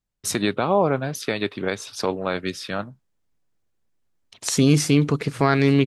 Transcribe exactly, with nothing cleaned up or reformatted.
Seria da hora, né? Se ainda tivesse Solo um Leve esse ano. Sim, sim, porque foi um anime